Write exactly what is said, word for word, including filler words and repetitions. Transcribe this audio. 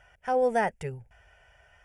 How will that do?